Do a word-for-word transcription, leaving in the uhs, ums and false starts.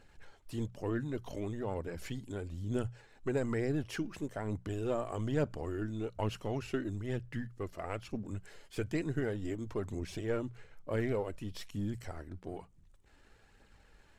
Din brølende kronhjort er fin og ligner, men er malet tusind gange bedre og mere brølende, og skovsøen mere dyb og faretruende, så den hører hjemme på et museum og ikke over dit skide kakkelbord.